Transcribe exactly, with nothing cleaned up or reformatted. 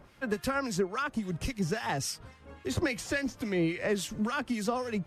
determines that Rocky would kick his ass. This makes sense to me, as Rocky is already